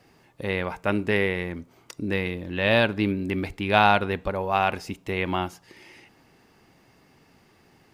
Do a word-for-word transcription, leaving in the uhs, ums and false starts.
eh, bastante de leer, de, de investigar, de probar sistemas.